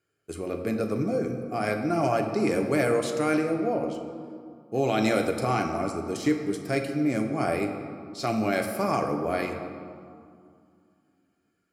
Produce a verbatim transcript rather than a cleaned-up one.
As well have been to the moon. I had no idea where Australia was. All I knew at the time was that the ship was taking me away, somewhere far away,